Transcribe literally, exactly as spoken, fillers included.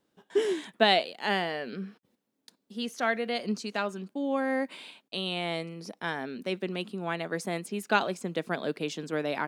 But um, he started it in two thousand four, and um, they've been making wine ever since. He's got like some different locations where they